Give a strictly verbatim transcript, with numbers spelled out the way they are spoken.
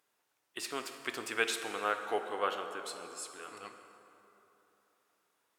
Искам да те попитам, ти вече спомена колко е важна теб самодисциплината. Mm-hmm.